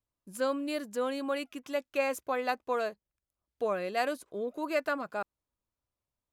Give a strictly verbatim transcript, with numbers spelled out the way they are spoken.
जमनीर जळींमळीं कितले केंस पडल्यात पळय. पळयल्यारूच ओकूंक येता म्हाका.